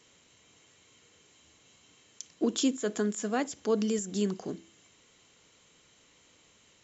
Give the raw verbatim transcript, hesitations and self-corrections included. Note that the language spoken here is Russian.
учиться танцевать под лезгинку